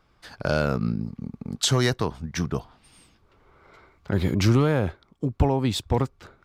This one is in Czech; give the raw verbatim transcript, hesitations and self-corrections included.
Um, co je to judo? Tak judo je úpolový sport,